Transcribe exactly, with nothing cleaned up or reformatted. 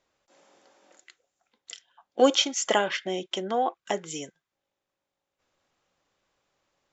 очень страшное кино один